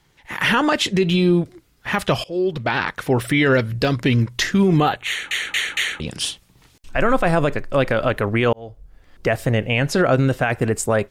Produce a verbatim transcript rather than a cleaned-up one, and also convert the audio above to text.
How much did you have to hold back for fear of dumping too much? I don't know if I have like a like a like a real definite answer other than the fact that it's like